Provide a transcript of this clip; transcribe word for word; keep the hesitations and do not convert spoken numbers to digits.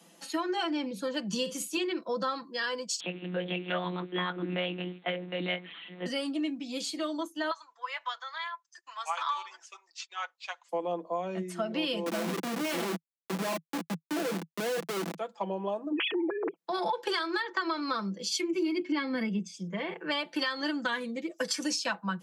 Porsiyon da önemli. Sonuçta diyetisyenim. Odam yani çiçekli böcekli olması lazım. Beygin, sevmeli. Renginin bir yeşil olması lazım. Boya badana yaptık. Masa Ay, aldık. Ay insanın içine atacak falan. Ay. E, tabii. tabii. Tamamlandı mı? O, o planlar tamamlandı. Şimdi yeni planlara geçildi ve planlarım dahilinde bir açılış yapmak